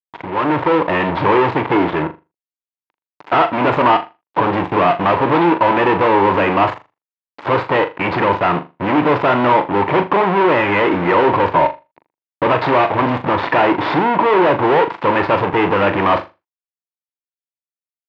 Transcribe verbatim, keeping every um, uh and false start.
Wonderful and joyous occasion. あ、皆様、本日は誠におめでとうございます。そして、一郎さん、由美子さんのご結婚披露宴へようこそ。私は本日の司会、進行役を務めさせていただきます。